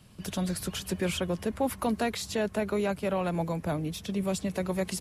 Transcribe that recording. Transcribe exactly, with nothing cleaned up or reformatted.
dotyczących cukrzycy pierwszego typu w kontekście tego, jakie role mogą pełnić, czyli właśnie tego, w jaki